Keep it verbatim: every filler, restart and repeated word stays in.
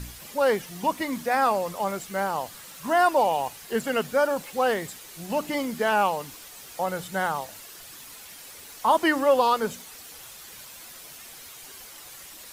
place looking down on us now. Grandma is in a better place looking down on us now. I'll be real honest